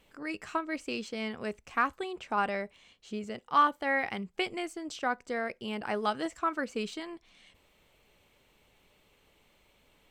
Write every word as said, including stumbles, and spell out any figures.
Great conversation with Kathleen Trotter. She's an author and fitness instructor, and I love this conversation